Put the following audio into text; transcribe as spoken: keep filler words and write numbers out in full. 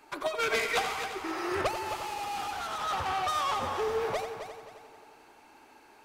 Come mica!